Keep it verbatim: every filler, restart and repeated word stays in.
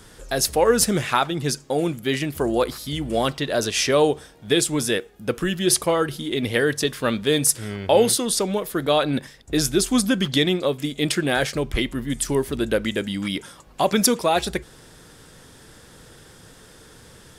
As far as him having his own vision for what he wanted as a show, this was it. The previous card he inherited from Vince. Mm-hmm. Also somewhat forgotten is this was the beginning of the international pay-per-view tour for the W W E. Up until Clash at the